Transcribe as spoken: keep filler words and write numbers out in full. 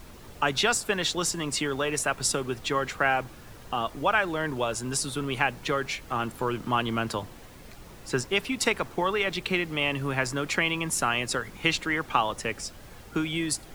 I just finished listening to your latest episode with George Hrab. Uh, what I learned was, and this was when we had George on for Monumental, says if you take a poorly educated man who has no training in science or history or politics, who used